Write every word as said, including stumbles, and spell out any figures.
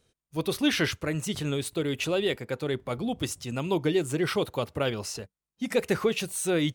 Вот услышишь пронзительную историю человека, который по глупости на много лет за решетку отправился, и как-то хочется идти